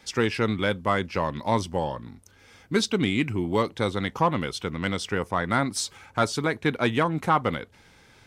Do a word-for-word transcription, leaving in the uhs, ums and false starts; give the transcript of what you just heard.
administration led by John Osborne. Mister Mead, who worked as an economist in the Ministry of Finance, has selected a young cabinet.